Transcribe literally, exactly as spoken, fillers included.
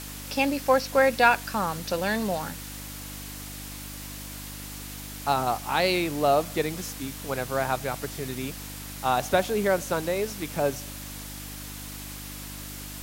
canby foursquare dot com to learn more. Uh, I love getting to speak whenever I have the opportunity, uh, especially here on Sundays, because